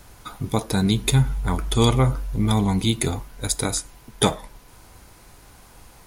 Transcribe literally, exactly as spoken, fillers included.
Botanika aŭtora mallongigo estas D.